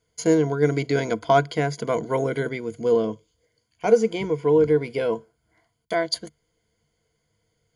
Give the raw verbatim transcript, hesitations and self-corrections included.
And we're going to be doing a podcast about roller derby with Willow. How does a game of roller derby go? Starts with